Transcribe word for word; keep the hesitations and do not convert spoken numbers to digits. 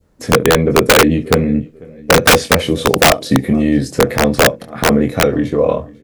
at the end of the day, you can there's special sort of apps you can use to count up how many calories you are